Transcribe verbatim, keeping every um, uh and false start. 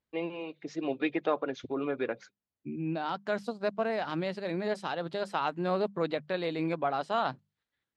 नहीं, किसी मूवी की तो अपन स्कूल में भी रख सकते। ना कर सकते, पर हमें ऐसे करेंगे जैसे सारे बच्चे का साथ में हो तो प्रोजेक्टर ले लेंगे बड़ा सा।